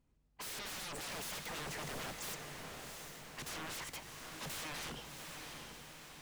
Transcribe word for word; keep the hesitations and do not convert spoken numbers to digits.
I see things echoing through the woods. To the left, it's Susie.